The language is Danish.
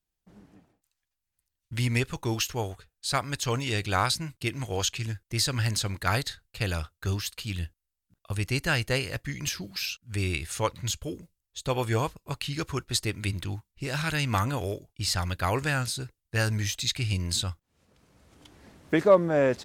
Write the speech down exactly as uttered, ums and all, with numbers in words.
Vi er med på Ghostwalk sammen med Tony Erik Larsen gennem Roskilde, det som han som guide kalder Ghostkilde. Og ved det, der i dag er byens hus ved Fondens Bro, stopper vi op og kigger på et bestemt vindue. Her har der i mange år i samme gavlværelse været mystiske hændelser. Velkommen til